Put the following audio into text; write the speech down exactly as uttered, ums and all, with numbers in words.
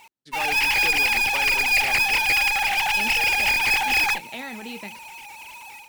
Interesting. Interesting. Aaron, what do you think?